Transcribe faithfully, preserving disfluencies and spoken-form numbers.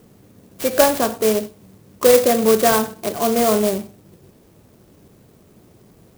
chicken satay, Kueh Kemboja and Ondeh Ondeh.